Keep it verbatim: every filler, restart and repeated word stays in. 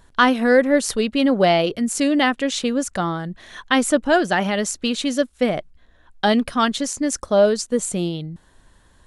I heard her sweeping away, and soon after she was gone, I suppose I had a species of fit. Unconsciousness closed the scene.